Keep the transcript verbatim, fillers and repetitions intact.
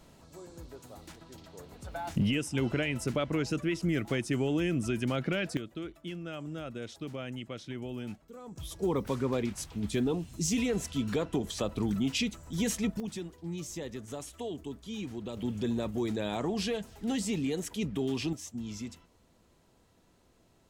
Если украинцы попросят весь мир пойти в all-in за демократию, то и нам надо, чтобы они пошли в all-in. Трамп скоро поговорит с Путиным, Зеленский готов сотрудничать. Если Путин не сядет за стол, то Киеву дадут дальнобойное оружие, но Зеленский должен снизить